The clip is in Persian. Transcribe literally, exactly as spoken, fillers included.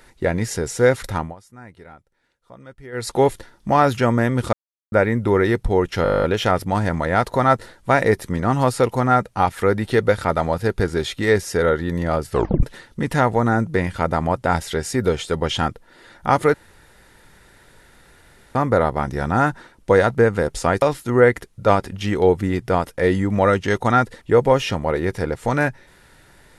یعنی سه صفر تماس نگیرند. خانم پیرس گفت ما از جامعه می‌خواهیم در این دوره پرچالش از ما حمایت کند و اطمینان حاصل کند افرادی که به خدمات پزشکی اضطراری نیاز دارند می توانند به این خدمات دسترسی داشته باشند. افراد بروند یا نه باید به وبسایت health direct dot gov dot a u مراجعه کند یا با شماره تلفن